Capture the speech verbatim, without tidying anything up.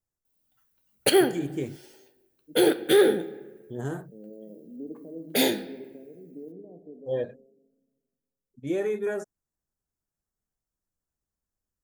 iki iki. Aha. Evet. Diğeri biraz